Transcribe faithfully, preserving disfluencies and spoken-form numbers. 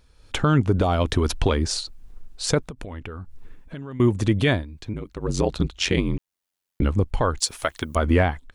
turned the dial to its place, set the pointer, and removed it again to note the resultant change of the parts affected by the act.